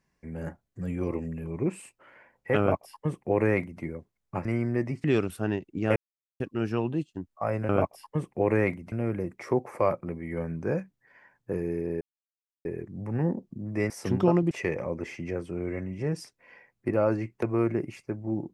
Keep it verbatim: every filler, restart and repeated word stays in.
yorumluyoruz. Hep Evet. aklımız oraya gidiyor. Deneyimledik. Biliyoruz hani yan teknoloji olduğu için. Aynen Evet. aklımız oraya gidiyor. Öyle çok farklı bir yönde. Ee, e, bunu Çünkü denizinde onu bir şey alışacağız, öğreneceğiz. Birazcık da böyle işte bu